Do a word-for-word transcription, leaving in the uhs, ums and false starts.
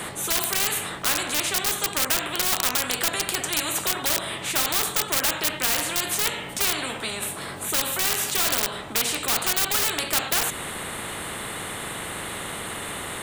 So friends, আমি যে সমস্ত প্রোডাক্টগুলো আমার মেকআপের ক্ষেত্রে ইউজ করব সমস্ত প্রোডাক্টের প্রাইস রয়েছে টেন রুপিস। সো ফ্রেন্ডস, চলো বেশি কথা না বলে মেকআপটা